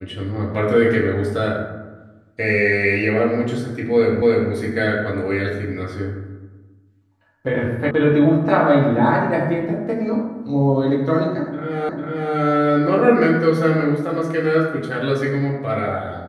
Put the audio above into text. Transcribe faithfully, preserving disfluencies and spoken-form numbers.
Mucho, ¿no? Aparte de que me gusta eh, llevar mucho ese tipo de, de música cuando voy al gimnasio. Perfecto. ¿Pero te gusta bailar y las fiestas tecno o electrónica? Ah, ah, no realmente, o sea, me gusta más que nada escucharlo así como para